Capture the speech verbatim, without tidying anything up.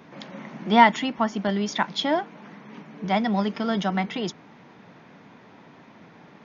There are three possible Lewis structure. Then the molecular geometry is